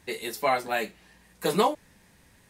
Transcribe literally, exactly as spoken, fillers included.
As far as like, because no